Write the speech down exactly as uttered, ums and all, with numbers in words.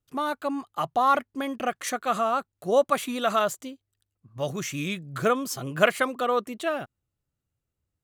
अस्माकम् अपार्टमेण्ट्रक्षकः कोपशीलः अस्ति, बहु शीघ्रं सङ्घर्षं करोति च।